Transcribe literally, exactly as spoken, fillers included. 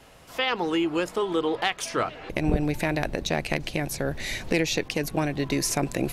Family with a little extra. And when we found out that Jack had cancer, Leadership Kids wanted to do something